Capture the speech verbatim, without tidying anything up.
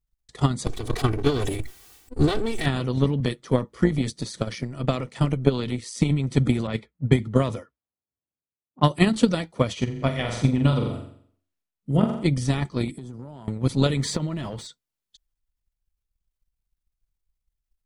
concept of accountability, let me add a little bit to our previous discussion about accountability seeming to be like Big Brother. I'll answer that question by asking another one. What exactly is wrong with letting someone else